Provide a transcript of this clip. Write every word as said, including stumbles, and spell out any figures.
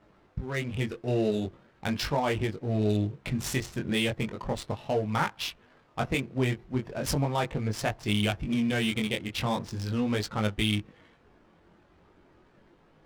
bring his all and try his all consistently, I think, across the whole match. I think with, with uh, someone like a Musetti, I think you know you're going to get your chances and almost kind of be